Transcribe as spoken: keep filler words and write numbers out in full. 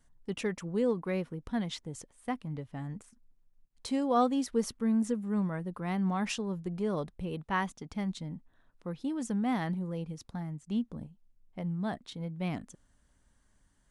The church will gravely punish this second offense. To all these whisperings of rumor the Grand Marshal of the Guild paid fast attention, for he was a man who laid his plans deeply, and much in advance.